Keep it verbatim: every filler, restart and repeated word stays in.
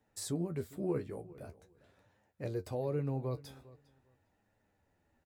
Så du får jobbet. Eller tar du något